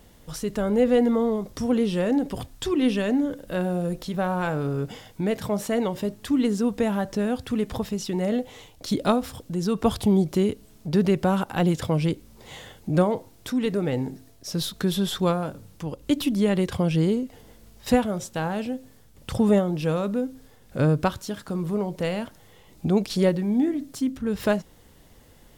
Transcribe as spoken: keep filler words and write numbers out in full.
C'est un événement pour les jeunes, pour tous les jeunes, euh, qui va euh, mettre en scène en fait tous les opérateurs, tous les professionnels qui offrent des opportunités de départ à l'étranger dans tous les domaines, ce, que ce soit pour étudier à l'étranger, faire un stage, trouver un job, euh, partir comme volontaire. Donc il y a de multiples façons.